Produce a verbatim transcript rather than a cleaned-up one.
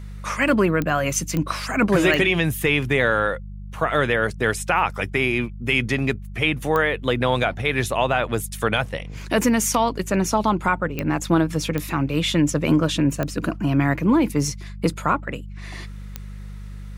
incredibly rebellious. It's incredibly because they like, couldn't even save their or their their stock. Like they they didn't get paid for it. Like no one got paid. Just all that was for nothing. It's an assault. It's an assault on property, and that's one of the sort of foundations of English and subsequently American life is is property.